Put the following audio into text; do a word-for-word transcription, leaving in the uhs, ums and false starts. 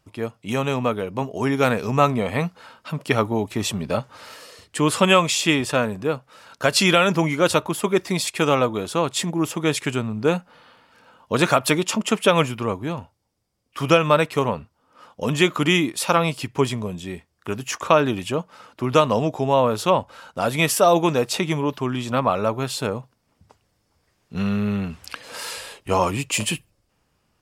볼게요. 이연의 음악 앨범 오 일간의 음악여행 함께하고 계십니다. 조선영 씨 사연인데요. 같이 일하는 동기가 자꾸 소개팅 시켜달라고 해서 친구를 소개시켜줬는데 어제 갑자기 청첩장을 주더라고요. 두 달 만에 결혼. 언제 그리 사랑이 깊어진 건지 그래도 축하할 일이죠. 둘 다 너무 고마워해서 나중에 싸우고 내 책임으로 돌리지나 말라고 했어요. 음, 야, 이 진짜